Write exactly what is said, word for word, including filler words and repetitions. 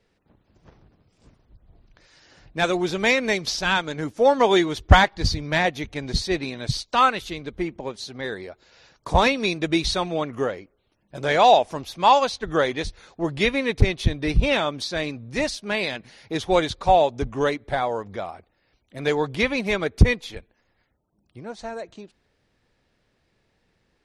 Now there was a man named Simon who formerly was practicing magic in the city and astonishing the people of Samaria, claiming to be someone great. And they all, from smallest to greatest, were giving attention to him, saying, "This man is what is called the great power of God." And they were giving him attention. You notice how that keeps